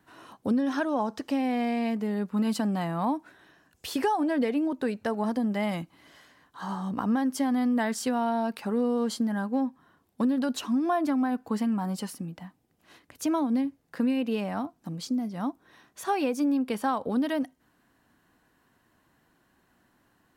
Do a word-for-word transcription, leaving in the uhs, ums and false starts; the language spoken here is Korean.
오늘 하루 어떻게들 보내셨나요? 비가 오늘 내린 곳도 있다고 하던데 아, 만만치 않은 날씨와 겨루시느라고 오늘도 정말 정말 고생 많으셨습니다. 그치만 오늘 금요일이에요. 너무 신나죠? 서예진님께서 오늘은